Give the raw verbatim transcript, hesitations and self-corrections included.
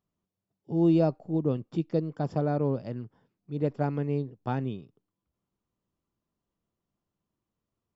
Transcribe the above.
Oyakodon, Chicken Casserole and Mediterranean Penne